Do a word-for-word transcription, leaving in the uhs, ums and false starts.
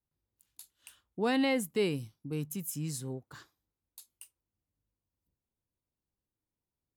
Wednesday bụ etiti izu ụka.